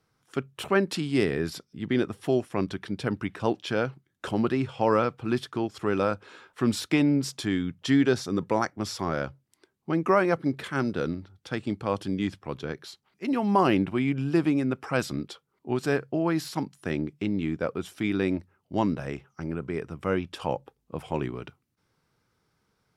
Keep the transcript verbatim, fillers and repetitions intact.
For twenty years, you've been at the forefront of contemporary culture, comedy, horror, political thriller, from Skins to Judas and the Black Messiah. When growing up in Camden, taking part in youth projects, in your mind, were you living in the present, or was there always something in you that was feeling, one day I'm going to be at the very top of Hollywood?